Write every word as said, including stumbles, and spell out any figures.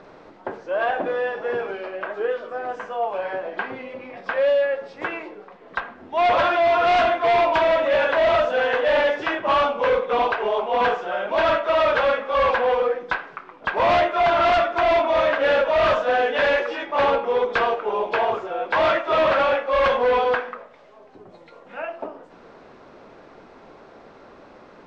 Żeby były czym wesołe ich dzieci. Moją ręką, moje Boże, niech Ci Pan Bóg dopomoże. Mój koronko mój, mój koronko mój, nie Boże, niech Ci Pan Bóg dopomoże. Mój koronko mój.